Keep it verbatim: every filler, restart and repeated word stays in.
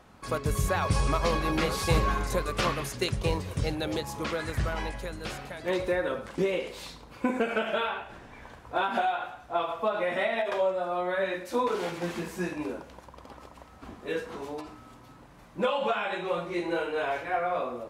For the South, my only mission to the code I'm sticking in the midst of gorillas, bound and killers. Ain't that a bitch? I, I fucking had one already. Two of them bitches sitting there. It's cool. Nobody gonna get nothing out. I got all of them.